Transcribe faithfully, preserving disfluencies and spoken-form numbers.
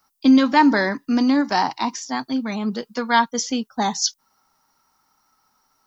In November, "Minerva" accidentally rammed the "Rothesay"-class frigate.